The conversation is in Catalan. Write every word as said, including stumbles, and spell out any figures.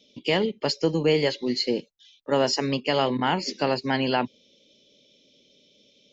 Miquel, pastor d'ovelles vull ser, però de Sant Miquel al març que les mani l'amo.